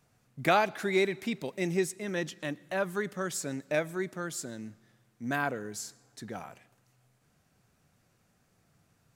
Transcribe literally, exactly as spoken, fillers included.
God created people in his image, and every person, every person matters to God.